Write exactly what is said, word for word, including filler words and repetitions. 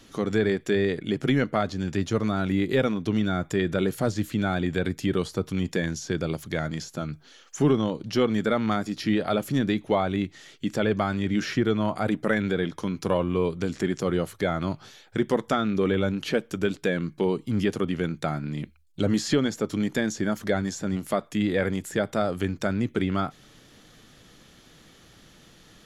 Ricorderete, le prime pagine dei giornali erano dominate dalle fasi finali del ritiro statunitense dall'Afghanistan. Furono giorni drammatici alla fine dei quali i talebani riuscirono a riprendere il controllo del territorio afghano, riportando le lancette del tempo indietro di vent'anni. La missione statunitense in Afghanistan infatti era iniziata vent'anni prima.